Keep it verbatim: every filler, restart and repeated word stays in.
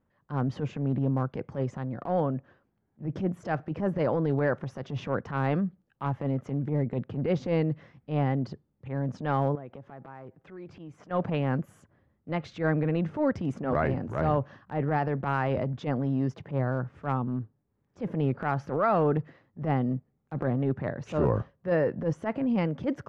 um, social media marketplace on your own. The kids stuff, because they only wear it for such a short time, often it's in very good condition, and parents know, like, if I buy three T snow pants, next year I'm going to need four T snow right, pants. Right. So I'd rather buy a gently used pair from Tiffany across the road than a brand new pair. So sure. the, the secondhand kids